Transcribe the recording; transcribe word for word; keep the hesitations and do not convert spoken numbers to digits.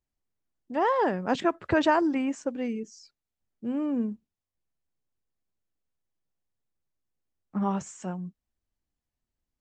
É, acho que é porque eu já li sobre isso. Hum, nossa.